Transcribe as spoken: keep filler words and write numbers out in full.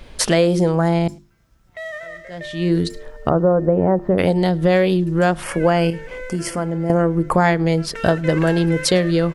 slaves in land, thus used. Although they answer in a very rough way these fundamental requirements of the money material,